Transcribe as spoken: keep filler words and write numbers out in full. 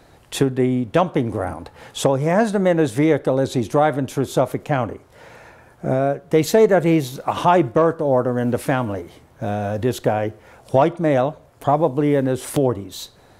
to the dumping ground. So he has them in his vehicle as he's driving through Suffolk County. Uh, they say that he's a high birth order in the family, uh, this guy, white male, probably in his forties.